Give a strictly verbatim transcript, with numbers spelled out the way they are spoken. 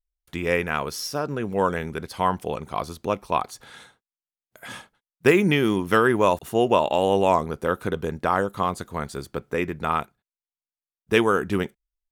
F D A now is suddenly warning that it's harmful and causes blood clots. They knew very well, full well all along that there could have been dire consequences, but they did not. They were doing